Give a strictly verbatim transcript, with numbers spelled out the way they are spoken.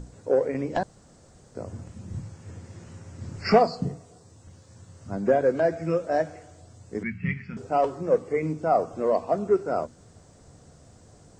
or any aspect of it. Trust it. And that imaginal act, if it takes a thousand or ten thousand or a hundred thousand,